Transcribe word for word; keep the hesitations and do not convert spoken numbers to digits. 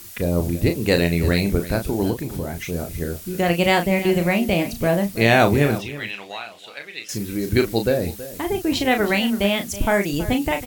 Uh, we didn't get any rain, but that's what we're looking for actually out here. You got to get out there and do the rain dance, brother. Yeah, we haven't seen rain in a while, so every day seems to be a beautiful day. I think we should have a rain dance party. You think that